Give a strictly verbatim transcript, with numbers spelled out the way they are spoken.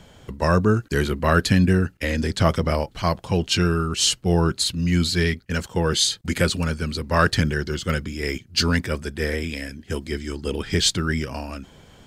a barber, there's a bartender, and they talk about pop culture, sports, music. And of course, because one of them's a bartender, there's going to be a drink of the day, and he'll give you a little history on